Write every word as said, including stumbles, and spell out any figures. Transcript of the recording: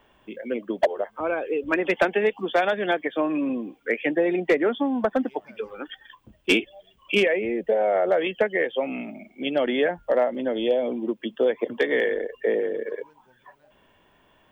en el grupo, ¿verdad? Ahora, eh, manifestantes de Cruzada Nacional, que son eh, gente del interior, son bastante poquitos, ¿verdad? Y, y ahí está a la vista que son minorías, para minoría un grupito de gente que eh,